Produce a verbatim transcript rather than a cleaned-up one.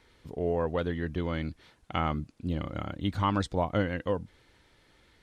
or whether you're doing, um, you know, uh, e-commerce blog or, or